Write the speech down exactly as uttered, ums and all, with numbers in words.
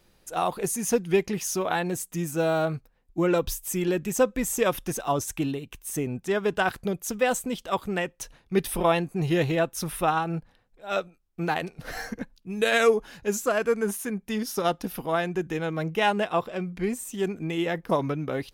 Auch, es ist halt wirklich so eines dieser Urlaubsziele, die so ein bisschen auf das ausgelegt sind. Ja, wir dachten uns, wäre es nicht auch nett, mit Freunden hierher zu fahren? Äh, nein. No, es sei denn, es sind die Sorte Freunde, denen man gerne auch ein bisschen näher kommen möchte.